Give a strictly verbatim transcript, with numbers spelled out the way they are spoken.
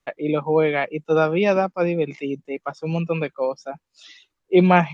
y lo juegas y todavía da para divertirte y pasa un montón de cosas. Imag